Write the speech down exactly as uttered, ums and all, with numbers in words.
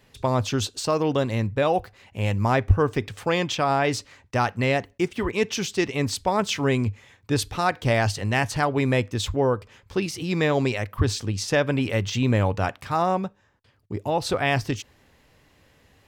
sponsors Sutherland and Belk and my perfect franchise dot net. If you're interested in sponsoring this podcast, and that's how we make this work, please email me at chris lee seventy at gmail dot com. We also ask that you